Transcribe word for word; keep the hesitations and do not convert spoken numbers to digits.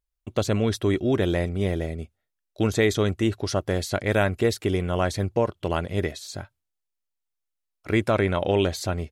mutta se muistui uudelleen mieleeni, kun seisoin tihkusateessa erään keskilinnalaisen Porttolan edessä. Ritarina ollessani